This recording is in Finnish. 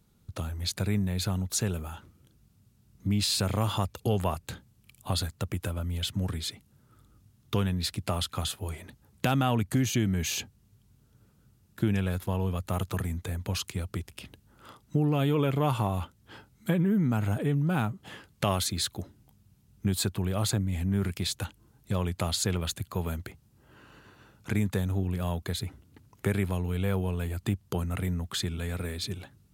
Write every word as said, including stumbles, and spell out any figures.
Tai mistä Rinne ei saanut selvää. Missä rahat ovat, asetta pitävä mies murisi. Toinen iski taas kasvoihin. Tämä oli kysymys. Kyyneleet valuivat Arto Rinteen poskia pitkin. Mulla ei ole rahaa. Mä en ymmärrä, en mä. Taas isku. Nyt se tuli asemiehen nyrkistä ja oli taas selvästi kovempi. Rinteen huuli aukesi. Veri valui leualle ja tippoina rinnuksille ja reisille.